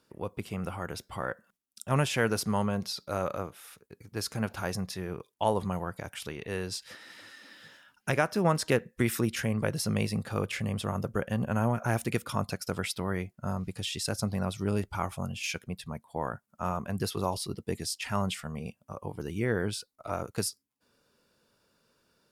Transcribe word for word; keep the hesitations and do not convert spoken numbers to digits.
what became the hardest part. I want to share this moment uh, of, this kind of ties into all of my work actually, is I got to once get briefly trained by this amazing coach. Her name's Rhonda Britton. And I, I have to give context of her story um, because she said something that was really powerful and it shook me to my core. Um, and this was also the biggest challenge for me uh, over the years because uh,